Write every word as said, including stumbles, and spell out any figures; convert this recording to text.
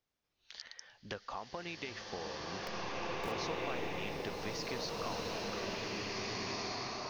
The company they formed also pioneered the viscous comic.